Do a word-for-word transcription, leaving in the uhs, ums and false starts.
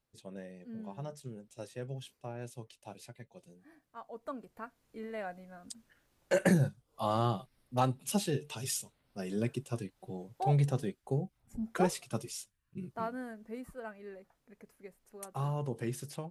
전에 뭔가 음. 하나쯤 다시 해보고 싶다 해서 기타를 시작했거든. 아, 어떤 기타? 일렉 아니면? 아, 난 사실 다 있어. 나 일렉 기타도 있고, 어? 통기타도 있고, 진짜? 클래식 기타도 있어. 음, 음. 나는 베이스랑 일렉 이렇게 두 개, 두 가지. 아, 너 베이스 쳐?